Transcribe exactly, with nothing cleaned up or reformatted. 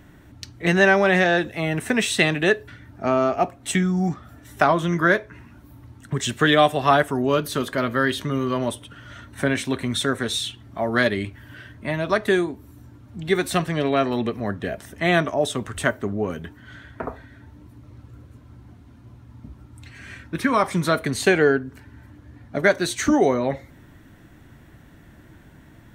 And then I went ahead and finish sanded it uh, up to one thousand grit, which is pretty awful high for wood, so it's got a very smooth, almost finished looking surface already. And I'd like to give it something that'll add a little bit more depth and also protect the wood. The two options I've considered, I've got this Tru-Oil